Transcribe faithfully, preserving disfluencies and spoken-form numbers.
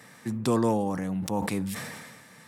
il dolore un po' che